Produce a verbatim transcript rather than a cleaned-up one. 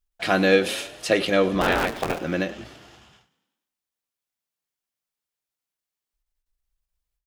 kind of taking over my icon at the minute.